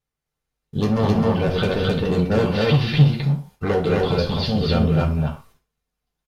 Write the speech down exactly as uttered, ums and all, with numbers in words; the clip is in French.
Les membres de la fraternité meurent physiquement lors de la transmission de l'âme.